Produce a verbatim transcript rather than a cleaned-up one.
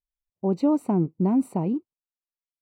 お嬢さん何歳？